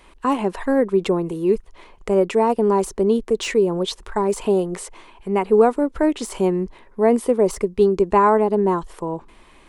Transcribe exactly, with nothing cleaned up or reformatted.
"I have heard," rejoined the youth, "that a dragon lies beneath the tree on which the prize hangs, and that whoever approaches him runs the risk of being devoured at a mouthful."